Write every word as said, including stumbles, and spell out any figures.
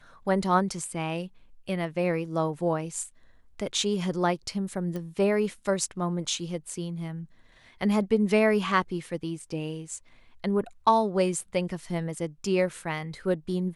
went on to say, in a very low voice, that she had liked him from the very first moment she had seen him, and had been very happy for these days, and would always think of him as a dear friend who had been